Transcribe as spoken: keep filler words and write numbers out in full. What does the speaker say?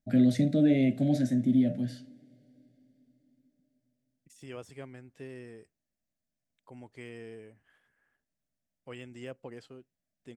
que lo siento de cómo se sentiría, pues. Sí, básicamente como que hoy en día por eso te